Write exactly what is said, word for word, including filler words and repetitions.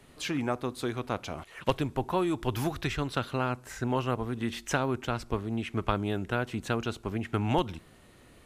czyli na to, co ich otacza. O tym pokoju po dwóch tysiącach lat, można powiedzieć, cały czas powinniśmy pamiętać i cały czas powinniśmy modlić.